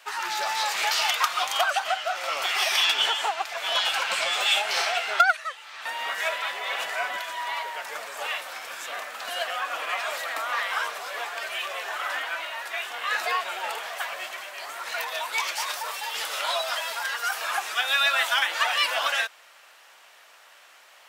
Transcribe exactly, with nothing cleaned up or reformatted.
Wait, wait, wait, wait. All right, all right.